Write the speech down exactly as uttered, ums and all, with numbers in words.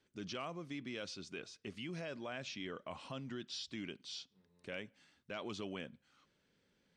The job of V B S is this. If you had last year one hundred students, okay, that was a win.